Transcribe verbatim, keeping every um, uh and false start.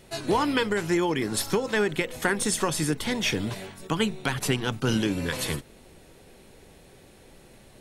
One member of the audience thought they would get Francis Rossi's attention by batting a balloon at him.